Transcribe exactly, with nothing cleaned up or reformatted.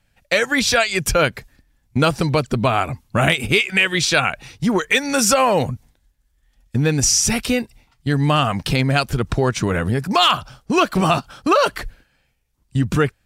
Every shot you took, nothing but the bottom, right? Hitting every shot. You were in the zone. And then the second your mom came out to the porch or whatever, you're like, Ma, look, Ma, look. You bricked